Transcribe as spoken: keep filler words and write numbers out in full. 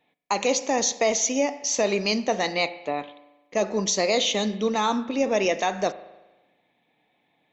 Aquesta espècie s'alimenta de nèctar, que aconsegueixen d'una àmplia varietat de fonts.